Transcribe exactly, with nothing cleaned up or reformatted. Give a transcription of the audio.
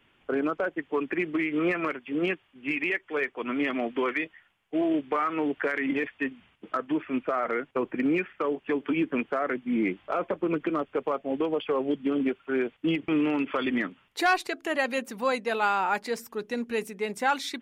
străinătate contribuie nemărginit direct la economia Moldovei cu banul care este adus în țară sau trimis sau cheltuit în țară de ei. Asta până când a scăpat Moldova și au avut de unde să fie nu în faliment. Ce așteptări aveți voi de la acest scrutin prezidențial și